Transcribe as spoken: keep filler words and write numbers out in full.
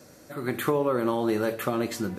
Microcontroller and all the electronics in the